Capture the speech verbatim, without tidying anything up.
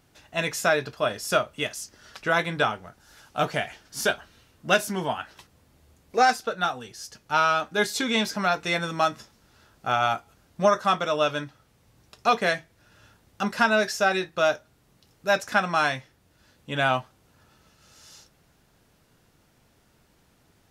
and excited to play. So, yes, Dragon Dogma. Okay, so, let's move on. Last but not least, uh, there's two games coming out at the end of the month. Uh, Mortal Kombat eleven. Okay, I'm kind of excited, but that's kind of my, you know,